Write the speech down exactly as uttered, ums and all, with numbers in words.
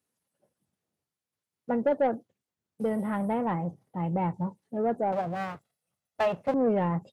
มันก็จะเดินทางได้หลายหลายแบบเนาะไม่ว่าจะแบบว่าไปขึ้นเรือ